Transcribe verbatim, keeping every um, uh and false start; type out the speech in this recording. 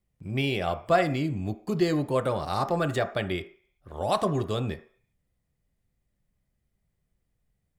మీ అబ్బాయిని ముక్కు దేవుకోవటం ఆపమని చెప్పండి. రోత పుడుతోంది.